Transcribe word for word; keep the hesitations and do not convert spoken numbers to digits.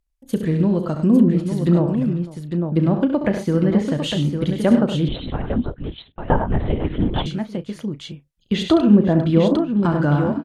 Прильнула к окну вместе с биноклем. Бинокль попросила на ресепшене, перед тем, как лечь спать. На всякий случай. И что же мы там пьем? Ага.